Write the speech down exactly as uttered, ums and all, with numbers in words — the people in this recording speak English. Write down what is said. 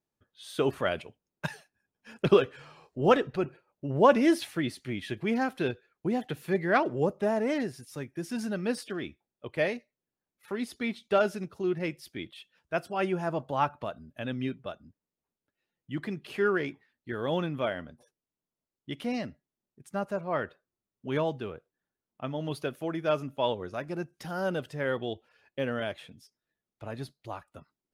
So fragile. They're like, what? But what is free speech? Like, we have to, we have to figure out what that is. It's like, this isn't a mystery. Okay. Free speech does include hate speech. That's why you have a block button and a mute button. You can curate your own environment. You can. It's not that hard. We all do it. I'm almost at forty thousand followers. I get a ton of terrible interactions, but I just block them.